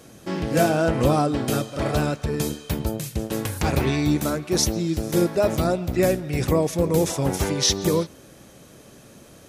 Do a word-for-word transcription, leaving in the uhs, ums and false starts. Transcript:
alla Prate. Arriva anche Steve davanti al microfono, fa un fischio.